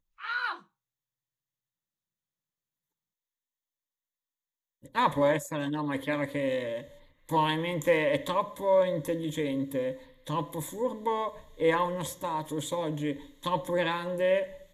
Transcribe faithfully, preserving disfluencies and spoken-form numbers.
Ah, può essere, no, ma è chiaro che probabilmente è troppo intelligente, troppo furbo e ha uno status oggi troppo grande